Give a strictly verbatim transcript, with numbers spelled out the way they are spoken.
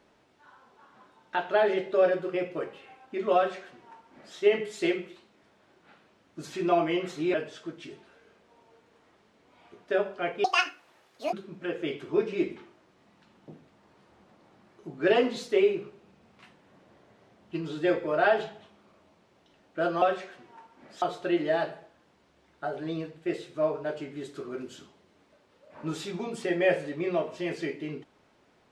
a trajetória do repórter. E lógico, sempre, sempre, os finalmente ia discutido. Então, aqui, junto com o prefeito Rodílio, o grande esteio que nos deu coragem para nós, nós trilhar as linhas do Festival Nativista do Rio Grande do Sul. No segundo semestre de mil novecentos e oitenta,